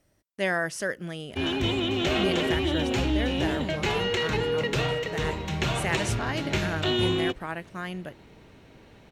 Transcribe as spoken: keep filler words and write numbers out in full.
there are certainly uh, manufacturers out there that are working on how to get that satisfied um, in their product line, but